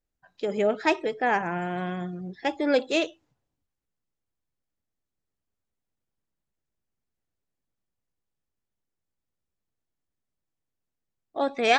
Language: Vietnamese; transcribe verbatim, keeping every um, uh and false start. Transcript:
kiểu hiếu khách với cả khách du lịch ấy. Ô thế